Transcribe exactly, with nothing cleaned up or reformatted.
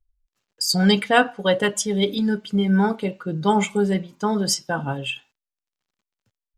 Son éclat pourrait attirer inopinément quelque dangereux habitant de ces parages.